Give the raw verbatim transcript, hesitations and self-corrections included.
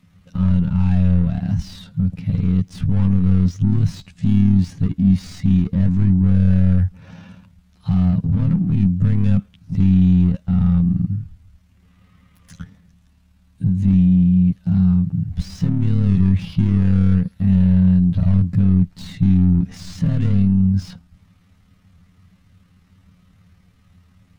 on iOS. Okay, it's one of those list views that you see everywhere. Uh, why don't we bring up the um, the um, simulator here, and I'll go to settings.